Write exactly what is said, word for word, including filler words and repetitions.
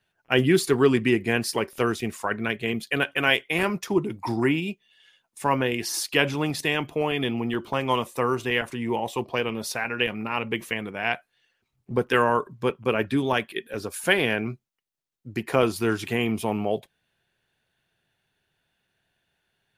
I used to really be against like Thursday and Friday night games, and and I am to a degree from a scheduling standpoint. And when you're playing on a Thursday after you also played on a Saturday, I'm not a big fan of that. But there are, but but I do like it as a fan because there's games on multiple.